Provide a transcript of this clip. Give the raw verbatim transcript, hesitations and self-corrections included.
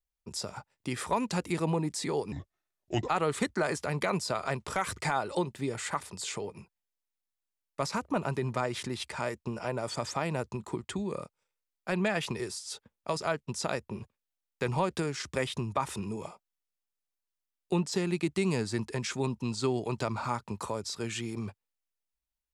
Die Front hat ihre Munition. Und Adolf Hitler ist ein Ganzer, ein Prachtkerl und wir schaffen's schon. Was hat man an den Weichlichkeiten einer verfeinerten Kultur? Ein Märchen ist's, aus alten Zeiten, denn heute sprechen Waffen nur. Unzählige Dinge sind entschwunden so unterm Hakenkreuz-Regime.